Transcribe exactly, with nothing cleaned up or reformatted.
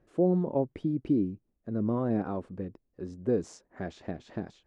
Form of P P in the Maya alphabet is this hash hash hash.